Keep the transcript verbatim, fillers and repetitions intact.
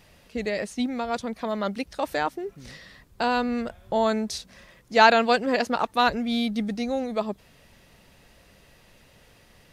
okay, der S sieben Marathon kann man mal einen Blick drauf werfen. Mhm. Ähm, und ja, dann wollten wir halt erstmal abwarten, wie die Bedingungen überhaupt